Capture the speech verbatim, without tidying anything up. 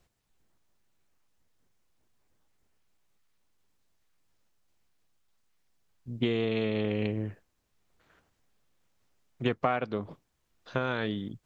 Gue- Guepardo. Ay.